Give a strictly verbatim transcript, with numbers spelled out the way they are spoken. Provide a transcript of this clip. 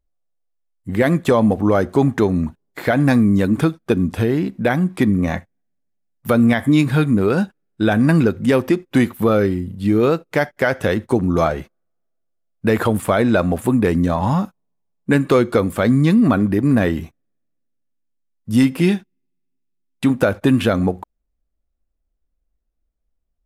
gán cho một loài côn trùng khả năng nhận thức tình thế đáng kinh ngạc. Và ngạc nhiên hơn nữa là năng lực giao tiếp tuyệt vời giữa các cá thể cùng loài. Đây không phải là một vấn đề nhỏ, nên tôi cần phải nhấn mạnh điểm này. Gì kia? Chúng ta tin rằng một